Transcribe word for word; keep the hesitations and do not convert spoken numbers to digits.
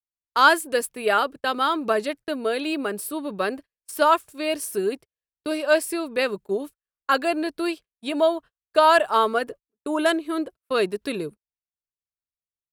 آز دٔستیاب تمام بجٹ تہٕ مٲلی منصوٗبہٕ بنٛد سافٹ ویئر سۭتۍ، تُہۍ ٲسِو بے وقوٗف اگر نہٕ تُہۍ یِمَو کارآمد ٹولن ہُنٛد فٲیدٕ تُلِو۔